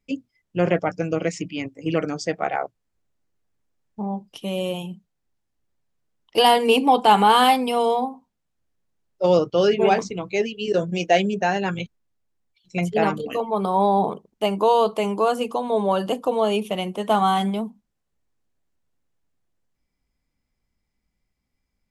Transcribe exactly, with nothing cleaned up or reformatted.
y lo reparto en dos recipientes y lo horneo separado. Ok. Claro, el mismo tamaño. Todo, todo igual, Bueno, sino que divido mitad y mitad de la mezcla en sino cada que molde. como no, tengo, tengo así como moldes como de diferente tamaño.